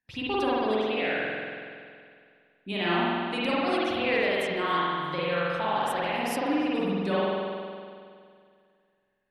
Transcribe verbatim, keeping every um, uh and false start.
people don't really care. You know? They don't really care that it's not their cause. Like, I have so many people who don't